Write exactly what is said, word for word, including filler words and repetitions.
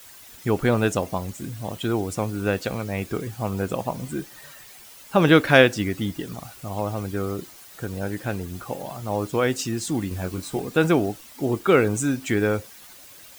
有朋友在找房子哦，就是我上次在讲的那一对，他们在找房子，他们就开了几个地点嘛，然后他们就可能要去看林口啊，然后我说，哎、欸，其实树林还不错，但是我我个人是觉得